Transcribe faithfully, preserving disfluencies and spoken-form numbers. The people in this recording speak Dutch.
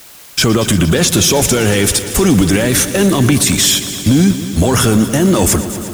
Zodat u de beste software heeft voor uw bedrijf en ambities. Nu, morgen en over